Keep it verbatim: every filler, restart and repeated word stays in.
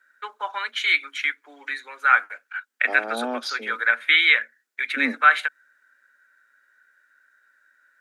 do povo antigo, tipo Luiz Gonzaga. É tanto ah, que eu sou professor sim. de geografia e utilizo hum. bastante